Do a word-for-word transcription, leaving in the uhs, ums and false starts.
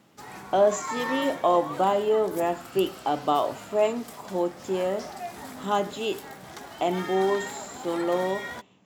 A series of biographies about Frank Cloutier, Haji Ambo Sooloh,